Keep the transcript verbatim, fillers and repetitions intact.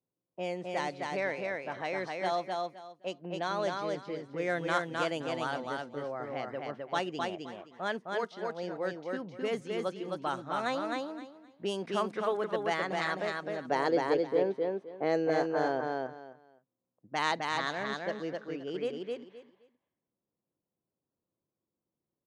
in Sagittarius. The higher self acknowledges we are not getting a lot of this through our head, that we're fighting it. Unfortunately, we're too busy looking behind, being comfortable with the bad habits, the bad addictions, and the bad patterns that we've created.